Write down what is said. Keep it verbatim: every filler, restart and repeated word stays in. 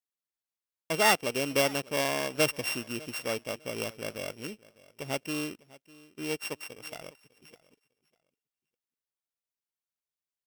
az átlagembernek a veszteségét is rajta akarják leverni, tehát ő, ő egy sokszoros állat.